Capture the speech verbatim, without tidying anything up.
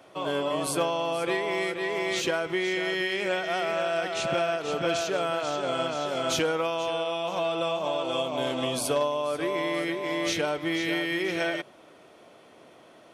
نمیذاری شبیه اکبر بشم، چرا حالا نمیذاری شبیه